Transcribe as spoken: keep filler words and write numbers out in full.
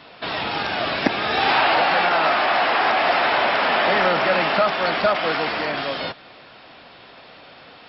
Taylor's getting tougher and tougher as this game goes on.